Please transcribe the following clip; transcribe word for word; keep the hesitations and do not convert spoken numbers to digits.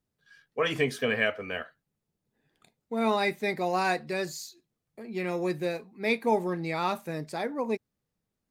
What do you think is going to happen there? Well, I think a lot does, you know, with the makeover in the offense, I really